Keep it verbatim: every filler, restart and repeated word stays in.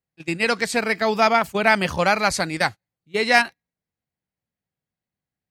el dinero que se recaudaba fuera a mejorar la sanidad. Y ella